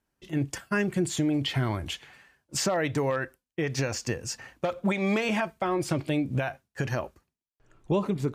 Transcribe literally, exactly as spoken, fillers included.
and time-consuming challenge. Sorry, Dort, it just is. But we may have found something that could help. Welcome to the